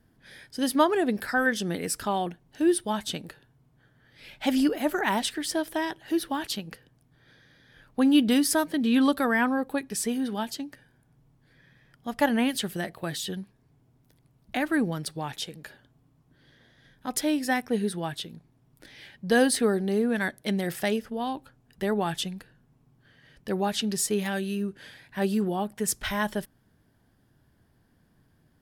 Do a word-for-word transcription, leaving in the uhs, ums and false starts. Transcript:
So this moment of encouragement is called, who's watching? Have you ever asked yourself that? Who's watching? When you do something, do you look around real quick to see who's watching? Well, I've got an answer for that question. Everyone's watching. I'll tell you exactly who's watching. Those who are new in, our, in their faith walk, they're watching. They're watching to see how you how you walk this path of